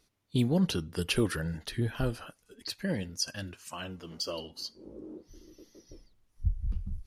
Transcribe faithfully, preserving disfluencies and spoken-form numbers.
He wanted the children to have experience and find themselves.